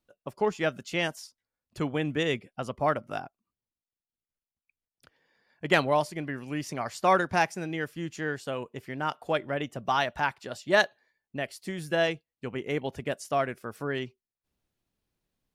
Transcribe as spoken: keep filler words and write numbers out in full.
of course, you have the chance to win big as a part of that. Again, we're also going to be releasing our starter packs in the near future. So if you're not quite ready to buy a pack just yet, next Tuesday, you'll be able to get started for free.